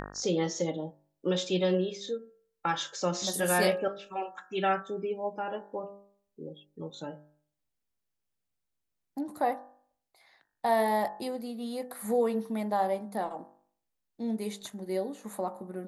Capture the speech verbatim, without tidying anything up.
Sim, essa era. Mas tirando isso, acho que só se Mas estragar é que eles vão retirar tudo e voltar a pôr. Mas não sei. Ok. Uh, eu diria que vou encomendar então um destes modelos, vou falar com o Bruno